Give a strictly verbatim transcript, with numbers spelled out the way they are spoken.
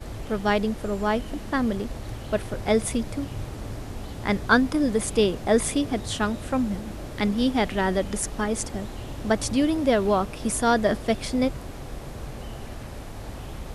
providing for a wife and family, but for Elsie too. And until this day, Elsie had shrunk from him, and he had rather despised her. But during their walk, he saw the affectionate